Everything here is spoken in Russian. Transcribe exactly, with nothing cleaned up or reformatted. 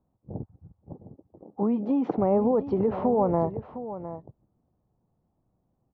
Уйди с моего телефона.